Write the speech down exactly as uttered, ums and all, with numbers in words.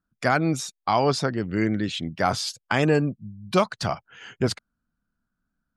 ganz außergewöhnlichen Gast, einen Doktor. Jetzt